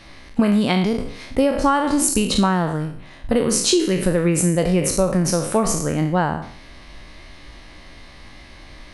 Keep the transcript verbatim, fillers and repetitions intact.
When he ended, they applauded his speech mildly, but it was chiefly for the reason that he had spoken so forcibly and well.